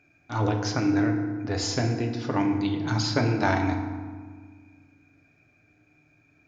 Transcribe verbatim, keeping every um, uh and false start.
Alexander descended from the Ascendine.